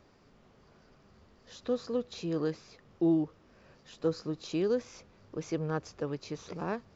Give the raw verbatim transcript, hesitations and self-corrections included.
что случилось у что случилось восемнадцатого числа